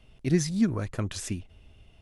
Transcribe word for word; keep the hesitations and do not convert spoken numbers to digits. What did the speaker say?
It is you I come to see.